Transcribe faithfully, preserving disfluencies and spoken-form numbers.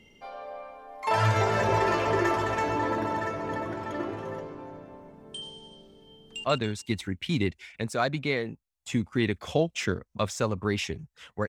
Others gets repeated. And so I began to create a culture of celebration where